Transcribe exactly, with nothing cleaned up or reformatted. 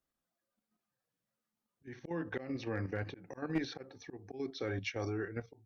Before guns were invented, armies had to throw bullets at each other, and if a